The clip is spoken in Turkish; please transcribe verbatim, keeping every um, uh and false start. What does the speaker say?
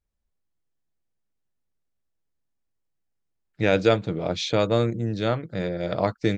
Geleceğim tabii. Aşağıdan ineceğim. Ee, Akdeniz